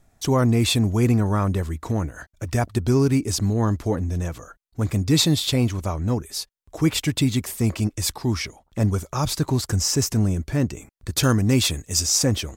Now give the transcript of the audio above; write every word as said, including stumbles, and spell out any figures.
To our nation waiting around every corner, adaptability is more important than ever. When conditions change without notice, quick strategic thinking is crucial. And with obstacles consistently impending, determination is essential.